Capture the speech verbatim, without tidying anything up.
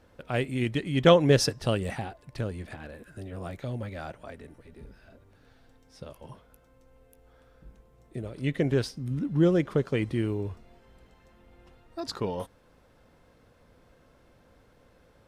I you you don't miss it till you ha till you've had it, and then you're like, oh my God, why didn't we do that? So, you know, you can just really quickly do. That's cool.